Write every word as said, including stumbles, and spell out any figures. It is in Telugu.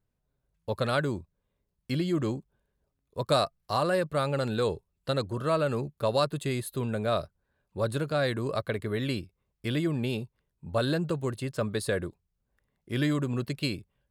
ఒకనాడు ఇలియుడు ఒక ఆలయ ప్రాంగణంలో తన గుర్రాలను కవాతు చేయిస్తూండగా వజ్రకాయుడు అక్కడికి వెళ్లి ఇలియుణ్ణి బల్లెంతో పొడిచి చంపేశాడు. ఇలియుడు మృతికి